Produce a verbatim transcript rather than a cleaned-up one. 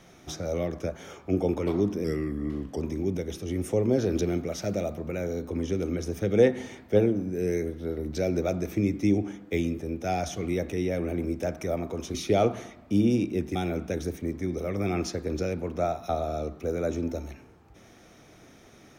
de l'Horta un com conegut el contingut d'aquests informes. Ens hem emplaçat a la propera comissió del mes de febrer per realitzar el debat definitiu i intentar assolir aquella unanimitat que vam aconseguir i estimant el text definitiu de l'ordenança que ens ha de portar al ple de l'Ajuntament.